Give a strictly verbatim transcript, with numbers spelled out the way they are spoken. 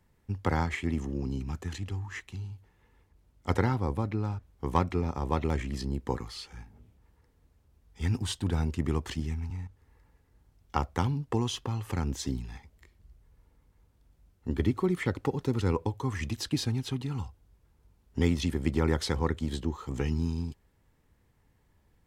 Prášili vůní mateři doušky a tráva vadla, vadla a vadla žízní po rose. Jen u studánky bylo příjemně a tam polospal Francínek. Kdykoliv však pootevřel oko, vždycky se něco dělo. Nejdříve viděl, jak se horký vzduch vlní,